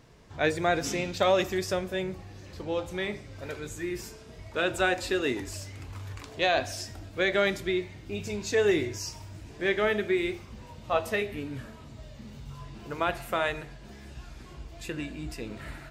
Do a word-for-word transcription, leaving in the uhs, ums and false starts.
As you might have seen, Charlie threw something towards me, and it was these Birds Eye chilies. Yes, we're going to be eating chilies. We are going to be partaking in a mighty fine chili eating.